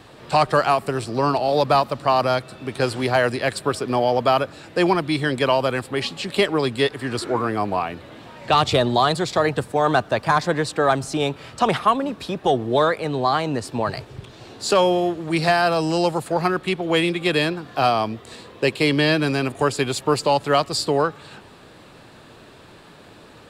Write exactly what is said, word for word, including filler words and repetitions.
talk to our outfitters, learn all about the product because we hire the experts that know all about it. They want to be here and get all that information that you can't really get if you're just ordering online. Gotcha, and lines are starting to form at the cash register I'm seeing. Tell me, how many people were in line this morning? So we had a little over four hundred people waiting to get in. Um, they came in and then of course they dispersed all throughout the store.